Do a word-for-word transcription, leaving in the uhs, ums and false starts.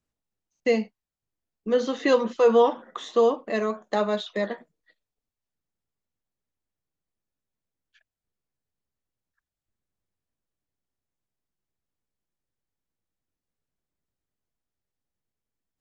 sim. Mas o filme foi bom, gostou, era o que estava à espera.